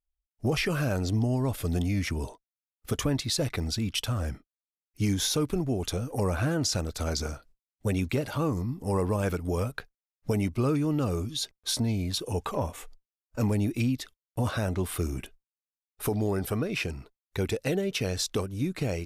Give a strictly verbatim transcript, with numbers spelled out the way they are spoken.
Wash your hands more often than usual, for twenty seconds each time. Use soap and water or a hand sanitizer when you get home or arrive at work, when you blow your nose, sneeze or cough, and when you eat or handle food. For more information, go to n h s dot u k